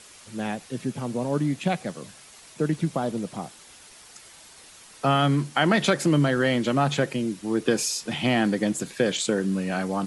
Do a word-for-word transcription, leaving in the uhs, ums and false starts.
Matt, if your Tom's on, or do you check ever? thirty-two five in the pot. Um, I might check some of my range. I'm not checking with this hand against the fish, certainly. I want